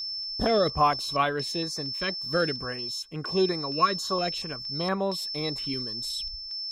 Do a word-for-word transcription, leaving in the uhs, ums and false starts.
Parapox viruses infect vertebrates, including a wide selection of mammals and humans.